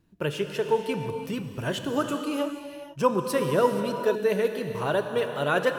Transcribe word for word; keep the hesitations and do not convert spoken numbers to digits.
प्रशिक्षकों की बुद्धि भ्रष्ट हो चुकी है, जो मुझसे यह उम्मीद करते हैं कि भारत में अराजक